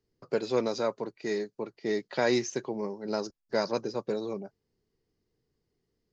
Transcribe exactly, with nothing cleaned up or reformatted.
persona? O sea, ¿por qué, por qué caíste como en las garras de esa persona?